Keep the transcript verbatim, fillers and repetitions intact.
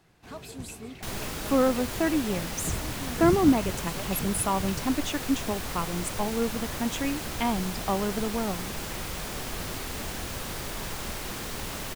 For over thirty years, Thermal Megatech has been solving temperature control problems all over the country and all over the world.